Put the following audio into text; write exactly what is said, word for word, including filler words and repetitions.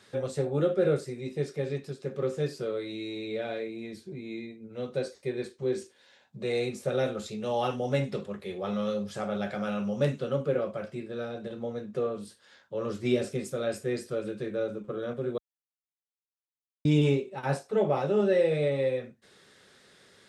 Estamos seguro, pero si dices que has hecho este proceso y, hay- y notas que después de instalarlo, si no al momento, porque igual no usabas la cámara al momento, ¿no? Pero a partir de la- del momento o los días que instalaste esto, has detectado el problema, pero igual. ¿Y has probado de